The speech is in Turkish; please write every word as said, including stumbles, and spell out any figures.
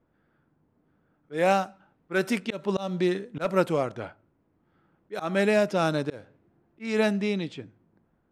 veya pratik yapılan bir laboratuvarda, bir ameliyathanede iğrendiğin için,